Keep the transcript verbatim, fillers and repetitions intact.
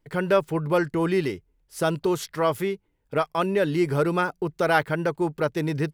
Uttarakhand football टोलीले सन्तोष trophy र अन्य लिगहरूमा उत्तराखण्डको प्रतिनिधित्व गर्छ।